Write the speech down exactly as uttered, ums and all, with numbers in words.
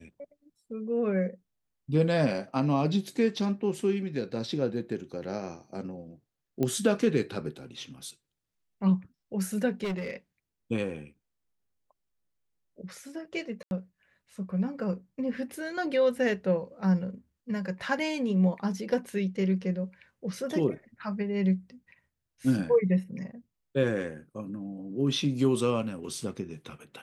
すごい。でね、あの味付けちゃんとそういう意味では出汁が出てるから、あの、お酢だけで食べたりします。あ、お酢だけで。ええ。お酢だけでた、そっか、なんかね、普通の餃子やと、あの、なんかタレにも味がついてるけど、お酢だけでそうです。食べれるってすごいですね。ええ。ええ、あの、美味しい餃子はね、お酢だけで食べた